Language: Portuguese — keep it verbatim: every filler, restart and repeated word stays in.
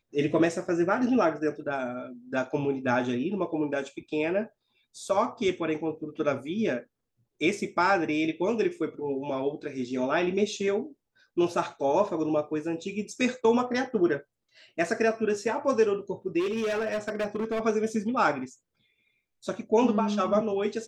ele começa a fazer vários milagres dentro da, da comunidade ali, numa comunidade pequena, só que, porém, contudo, todavia, esse padre, ele, quando ele foi para uma outra região lá, ele mexeu num sarcófago, numa coisa antiga, e despertou uma criatura. Essa criatura se apoderou do corpo dele e ela, essa criatura estava fazendo esses milagres. Só que quando hum. baixava a noite,